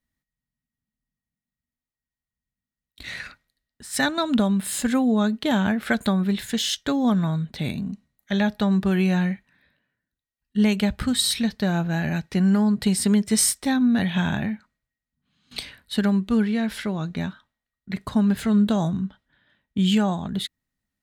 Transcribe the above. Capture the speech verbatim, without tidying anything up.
Sen om de frågar för att de vill förstå någonting, eller att de börjar lägga pusslet över att det är någonting som inte stämmer här. Så de börjar fråga. Det kommer från dem. Ja, du